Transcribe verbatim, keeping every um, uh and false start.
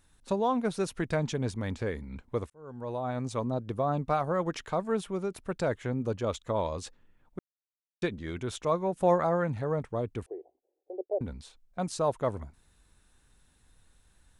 So long as this pretension is maintained, with a firm reliance on that divine power which covers with its protection the just cause, we continue to struggle for our inherent right to freedom, independence, and self-government.